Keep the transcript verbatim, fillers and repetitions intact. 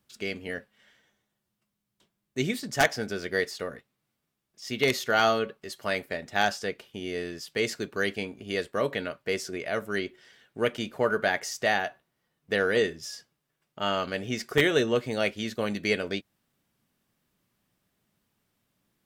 game here. The Houston Texans is a great story. C J Stroud is playing fantastic. He is basically breaking, he has broken up basically every rookie quarterback stat there is. Um, and he's clearly looking like he's going to be an elite